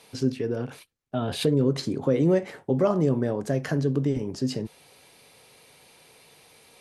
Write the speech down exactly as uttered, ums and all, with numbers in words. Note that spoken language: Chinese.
是觉得呃深有体会，因为我不知道你有没有在看这部电影之前